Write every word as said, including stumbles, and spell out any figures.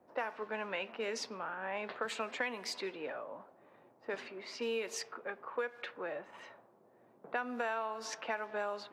That we're going to make is my personal training studio. So if you see, it's equipped with dumbbells, kettlebells,